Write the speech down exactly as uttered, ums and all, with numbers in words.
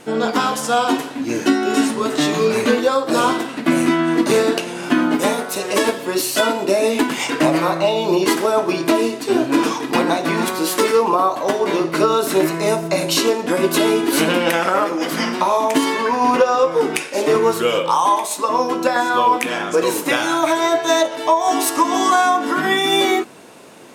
On the outside, yeah, this is what you leave in your life, yeah. Back to every Sunday at my Amy's where we ate, when I used to steal my older cousin's F-Action Grey tapes. And it was all screwed up, and it was all slowed down, slow down but slow it still down. had that old school out green.